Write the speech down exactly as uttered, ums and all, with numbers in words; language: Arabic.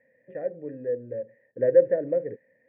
مش عاجبه الاداء بتاع المغرب.